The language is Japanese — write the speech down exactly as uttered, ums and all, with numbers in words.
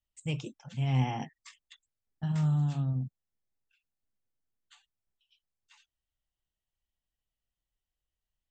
すね、きっとね。うん。